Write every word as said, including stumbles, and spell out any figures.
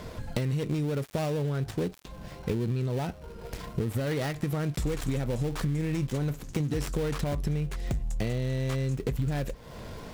and hit me with a follow on Twitch. It would mean a lot. We're very active on Twitch. We have a whole community. Join the fucking Discord. Talk to me. And if you have